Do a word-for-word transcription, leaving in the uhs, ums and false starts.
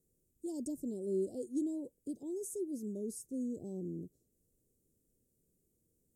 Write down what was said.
Yeah, definitely. Uh, you know, it honestly was mostly, um,